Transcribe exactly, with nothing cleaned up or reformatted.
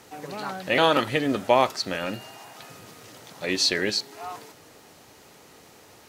Hang on, I'm hitting the box, man. Are you serious?